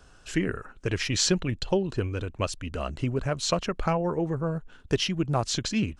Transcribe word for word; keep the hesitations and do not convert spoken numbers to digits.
Fear that if she simply told him that it must be done, he would have such a power over her that she would not succeed.